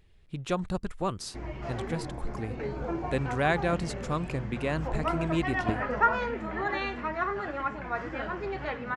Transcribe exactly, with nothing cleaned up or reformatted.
He jumped up at once and dressed quickly, then dragged out his trunk and began packing immediately.